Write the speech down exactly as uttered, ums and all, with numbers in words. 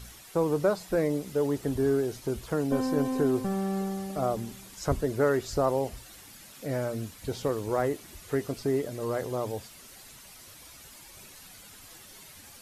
So the best thing that we can do is to turn this into um, something very subtle and just sort of right frequency and the right levels.